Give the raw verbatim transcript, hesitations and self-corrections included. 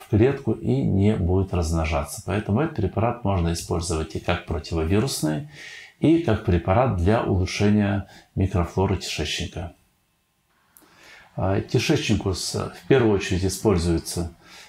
клетку и не будет размножаться. Поэтому этот препарат можно использовать и как противовирусный, и как препарат для улучшения микрофлоры кишечника. Кишечникус в первую очередь используется